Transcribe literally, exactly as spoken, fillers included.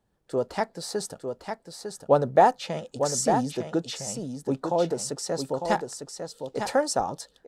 to attack the system. To attack the system. When the bad chain exceeds the good chain, we call it a successful attack. It turns out